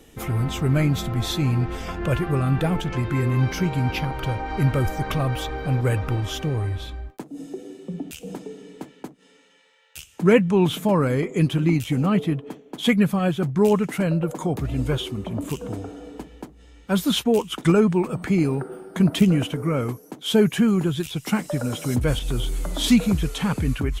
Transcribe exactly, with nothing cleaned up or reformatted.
Influence remains to be seen, but it will undoubtedly be an intriguing chapter in both the club's and Red Bull's stories. Red Bull's foray into Leeds United signifies a broader trend of corporate investment in football. As the sport's global appeal continues to grow, so too does its attractiveness to investors seeking to tap into its